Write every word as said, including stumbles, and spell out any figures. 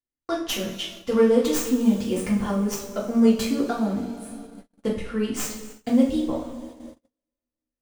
Like church, the religious community is composed of only two elements, the priest and the people.